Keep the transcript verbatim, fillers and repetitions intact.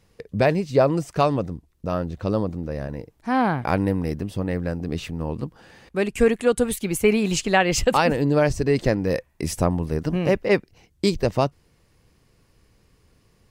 Ben hiç yalnız kalmadım daha önce, kalamadım da yani. Ha. Annemleydim, sonra evlendim, eşimle oldum. Böyle körüklü otobüs gibi seri ilişkiler yaşadım. Aynen, üniversitedeyken de İstanbul'daydım. Hmm. Hep hep ilk defa